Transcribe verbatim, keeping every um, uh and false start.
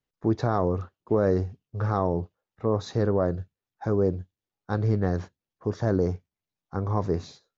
bwytäwr, gwe, nghawl, ros hirwaun, hywyn, anhunedd, pwllheli, anghofus.